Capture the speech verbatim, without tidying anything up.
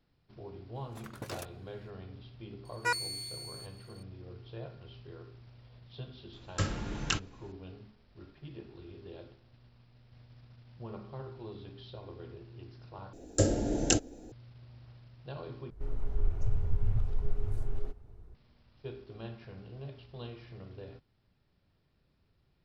forty-one, by measuring the speed of particles that were entering the Earth's atmosphere. Since this time, it's been proven repeatedly that when a particle is accelerated, it's clockwise. Now, if we fifth dimension, an explanation of that.